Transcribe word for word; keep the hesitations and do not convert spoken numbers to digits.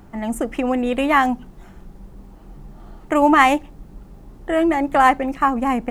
หนังสือพิมพ์วันนี้หรือยังรู้ไหมเรื่องนั้นกลายเป็นข่าวใหญ่ไป